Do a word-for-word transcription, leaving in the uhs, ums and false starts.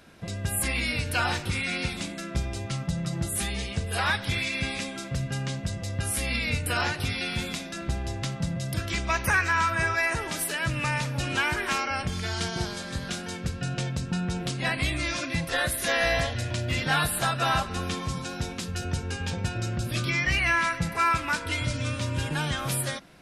Sitaki, sitaki, sitaki. Tukipatana wewe husema una haraka. Ya nini unitese bila sababu?